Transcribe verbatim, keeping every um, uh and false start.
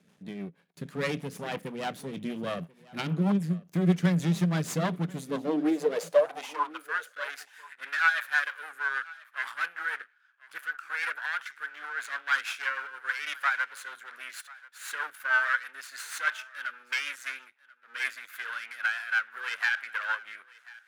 do to create this life that we absolutely do love. And I'm going through the transition myself, which was the whole reason I started the show in the first place. And now I've had over a hundred different creative entrepreneurs on my show, over eighty-five episodes released so far, and this is such an amazing, amazing feeling, and, I, and I'm really happy that all of you